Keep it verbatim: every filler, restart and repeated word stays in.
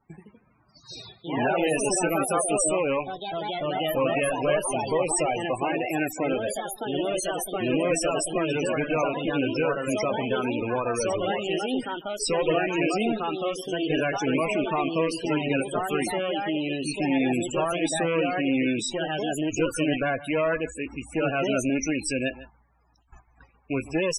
Now he has to sit on top of the soil or get wet on both sides, behind it and in front of it. You notice how the sponge does a good job of keeping the dirt from dropping down into the water reservoir. Soil Berlin using compost is actually mushroom compost, so you get it for free. You can use potting soil, you can use dirt in your backyard if you feel it has enough nutrients in it. With this,